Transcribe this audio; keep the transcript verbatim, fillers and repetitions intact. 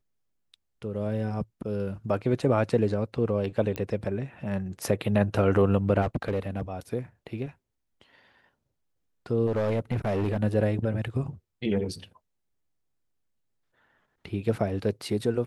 तो रॉय आप अ, बाकी बच्चे बाहर चले जाओ, तो रॉय का ले लेते हैं पहले, and second and third roll number आप खड़े रहना बाहर से, ठीक है। तो रॉय अपनी फाइल दिखाना जरा एक बार मेरे को। Yes sir. ठीक है, फाइल तो अच्छी है, चलो